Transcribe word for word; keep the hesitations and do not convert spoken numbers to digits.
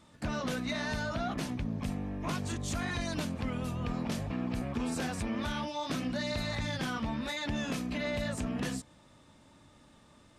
Colored yellow, what you trying to prove? Cause that's my woman there, and I'm a man who cares. And this